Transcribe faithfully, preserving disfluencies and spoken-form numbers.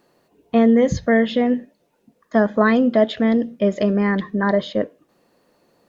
In this version, the Flying Dutchman is a man, not a ship.